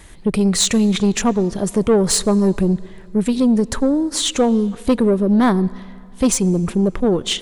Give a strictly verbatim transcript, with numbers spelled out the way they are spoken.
looking strangely troubled as the door swung open, revealing the tall, strong figure of a man facing them from the porch.